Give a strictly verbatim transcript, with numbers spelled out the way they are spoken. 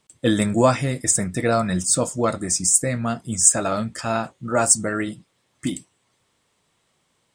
El lenguaje está integrado en el software de sistema instalado en cada Raspberry Pi.